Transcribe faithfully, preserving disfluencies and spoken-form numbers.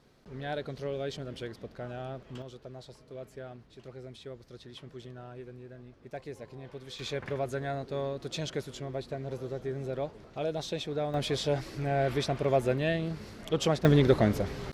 W miarę kontrolowaliśmy ten przebieg spotkania. Może ta nasza sytuacja się trochę zemściła, bo straciliśmy później na jeden jeden i, i tak jest, jak nie podwyższy się prowadzenia, no to, to ciężko jest utrzymywać ten rezultat jeden zero, ale na szczęście udało nam się jeszcze wyjść na prowadzenie i utrzymać ten wynik do końca.